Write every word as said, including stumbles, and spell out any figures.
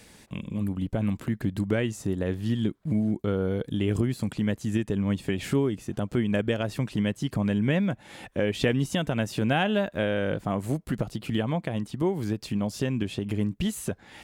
on n'oublie pas non plus que Dubaï, c'est la ville où euh, les rues sont climatisées tellement il fait chaud et que c'est un peu une aberration climatique en elle-même. Euh, chez Amnesty International, enfin euh, vous plus particulièrement, Karine Thibault, vous êtes une ancienne de chez Greenpeace.